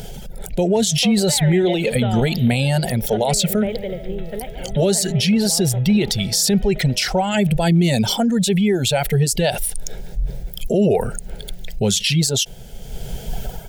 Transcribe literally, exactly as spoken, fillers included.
But was Jesus merely a great man and philosopher? Was Jesus' deity simply contrived by men hundreds of years after his death? Or was Jesus